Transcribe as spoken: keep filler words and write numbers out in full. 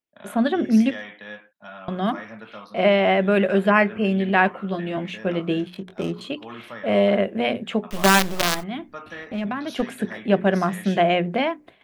Sanırım ünlü B-C-I'de, eee, onu. five hundred thousand Eee, böyle in özel every Indian peynirler model they kullanıyormuş maintain böyle on değişik uh, değişik, qualify on eee, ve çok güzeldi apart. yani. But the Eee, ben de çok interesting sık hike in yaparım this aslında Asian evde.